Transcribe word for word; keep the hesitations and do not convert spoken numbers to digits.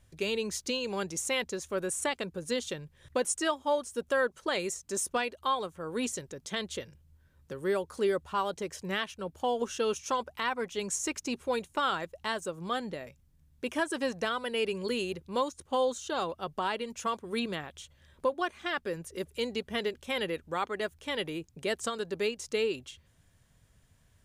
gaining steam on DeSantis for the second position, but still holds the third place despite all of her recent attention. The Real Clear Politics national poll shows Trump averaging sixty point five as of Monday. Because of his dominating lead, most polls show a Biden-Trump rematch. But what happens if independent candidate Robert F. Kennedy gets on the debate stage?